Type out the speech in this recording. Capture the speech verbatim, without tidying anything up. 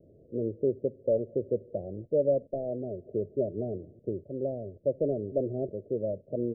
หนึ่งสี่สิบสองสี่สิบสามเจ้าว่าตาไม่เขียดหยาดน้ำสี่ทำลายเพราะฉะนั้นปัญหาก็คือว่าคัน